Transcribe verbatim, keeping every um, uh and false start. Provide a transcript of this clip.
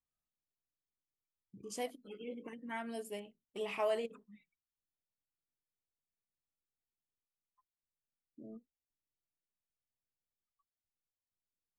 انت شايفة العيلة بتاعتنا عاملة ازاي اللي حواليك؟ مم.